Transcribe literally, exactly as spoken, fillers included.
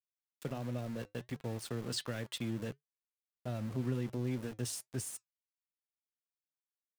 phenomenon that, that people sort of ascribe to you that um, who really believe that this this